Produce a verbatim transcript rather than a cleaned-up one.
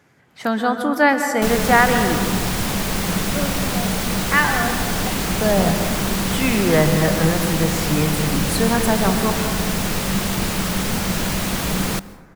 熊熊住在谁的家里？他儿子。对，巨人的儿子的鞋子里，所以他才想说。